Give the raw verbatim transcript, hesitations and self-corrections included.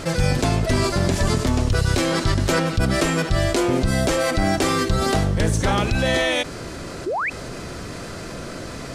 Escalera.